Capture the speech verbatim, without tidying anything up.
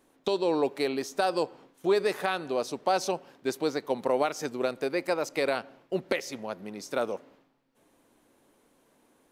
todo lo que el Estado fue dejando a su paso después de comprobarse durante décadas que era un pésimo administrador.